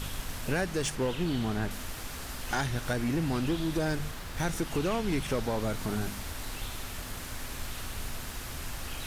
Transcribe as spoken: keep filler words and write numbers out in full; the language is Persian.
ردش باقی میماند. اهل قبیله مانده بودند حرف کدام یک را باور کنند.